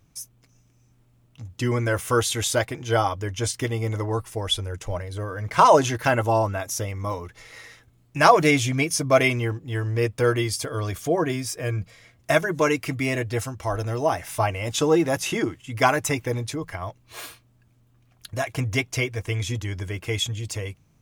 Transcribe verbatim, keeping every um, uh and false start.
doing their first or second job. They're just getting into the workforce in their twenties, or in college, you're kind of all in that same mode. Nowadays, you meet somebody in your, your mid thirties to early forties, and everybody can be at a different part in their life. Financially, that's huge. You got to take that into account. That can dictate the things you do, the vacations you take,